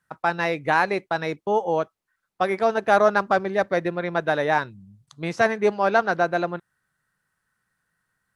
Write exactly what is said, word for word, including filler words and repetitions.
panay galit, panay puot, pag ikaw nagkaroon ng pamilya, pwede mo rin madala yan. Minsan hindi mo alam, nadadala mo